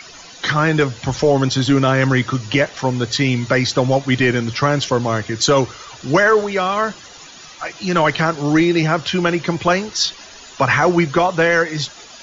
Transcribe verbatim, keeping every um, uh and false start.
kind of performances Unai Emery could get from the team based on what we did in the transfer market. So where we are, I, you know, I can't really have too many complaints, but how we've got there is